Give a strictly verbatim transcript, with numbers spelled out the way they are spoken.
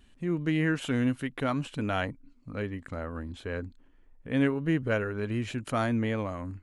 "He will be here soon if he comes tonight," Lady Clavering said, "and it will be better that he should find me alone."